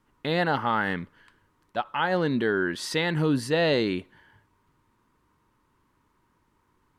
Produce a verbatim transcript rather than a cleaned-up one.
Anaheim, the Islanders, San Jose,